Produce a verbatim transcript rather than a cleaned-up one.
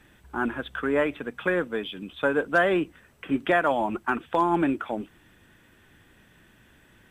and has created a clear vision so that they can get on and farm in confidence